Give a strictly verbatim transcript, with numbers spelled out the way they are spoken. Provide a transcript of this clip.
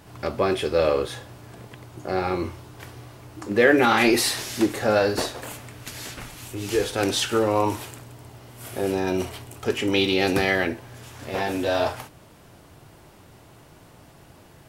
a bunch of those. Um, they're nice because you just unscrew them and then put your media in there, and and uh,